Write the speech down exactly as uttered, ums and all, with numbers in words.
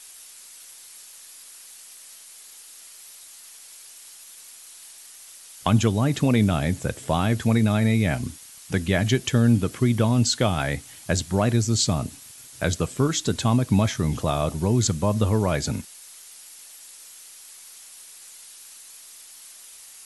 On July twenty-ninth at five twenty-nine a m, the gadget turned the pre-dawn sky as bright as the sun, as the first atomic mushroom cloud rose above the horizon.